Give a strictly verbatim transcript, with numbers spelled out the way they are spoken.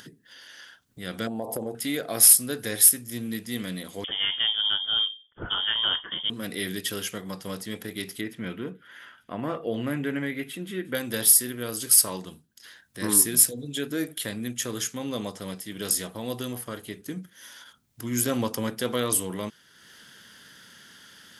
Ya ben matematiği aslında dersi dinlediğim hani ben evde çalışmak matematiğimi pek etki etmiyordu. Ama online döneme geçince ben dersleri birazcık saldım. Dersleri Hmm. salınca da kendim çalışmamla matematiği biraz yapamadığımı fark ettim. Bu yüzden matematikte bayağı zorlandım.